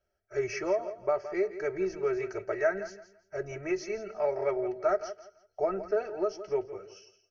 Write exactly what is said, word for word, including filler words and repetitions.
Això va fer que bisbes i capellans animessin als revoltats contra les tropes.